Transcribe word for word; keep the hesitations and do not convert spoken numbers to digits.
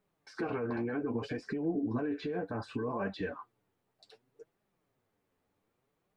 Ezkerraldean geratuko zaizkigu Udaletxea eta Zuloaga etxea.